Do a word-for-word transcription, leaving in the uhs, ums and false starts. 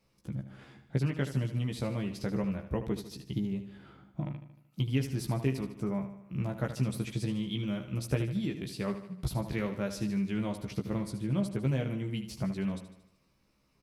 Хотя, мне кажется, между ними все равно есть огромная пропасть, и, и если смотреть вот на картину с точки зрения именно ностальгии, то есть я вот посмотрел, да, середину девяностых, чтобы вернуться в девяностые, вы, наверное, не увидите там девяностые.